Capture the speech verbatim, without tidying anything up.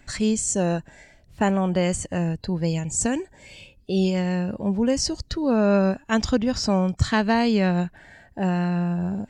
actrice euh, finlandaise euh, Tove Jansson. Et euh, on voulait surtout euh, introduire son travail euh, euh,